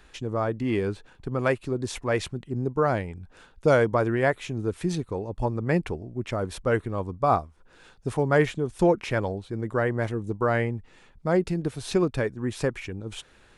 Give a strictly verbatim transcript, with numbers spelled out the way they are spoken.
of ideas to molecular displacement in the brain, though by the reaction of the physical upon the mental, which I have spoken of above, the formation of thought channels in the grey matter of the brain may tend to facilitate the reception of